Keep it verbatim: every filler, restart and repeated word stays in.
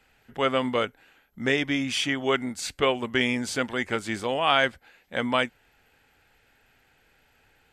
with him, but maybe she wouldn't spill the beans simply because he's alive and might